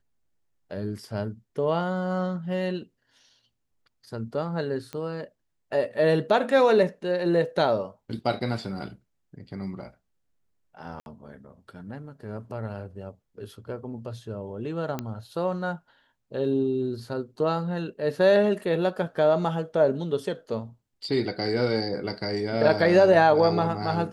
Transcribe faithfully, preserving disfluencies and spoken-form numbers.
El Salto Ángel. Santo Ángel, eso es. eh, ¿El parque o el, est- el estado? El Parque Nacional, hay que nombrar. Ah, bueno, Canaima queda para allá. Eso queda como Paseo Bolívar, Amazonas. El Salto Ángel. Ese es el que es la cascada más alta del mundo, ¿cierto? Sí, la caída de la La caída caída de caída de agua agua más, más más alta